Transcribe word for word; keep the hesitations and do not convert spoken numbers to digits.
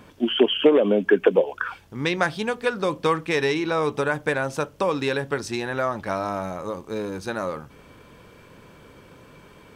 uso solamente el tapabocas. Me imagino que el doctor Querey y la doctora Esperanza todo el día les persiguen en la bancada, eh, senador.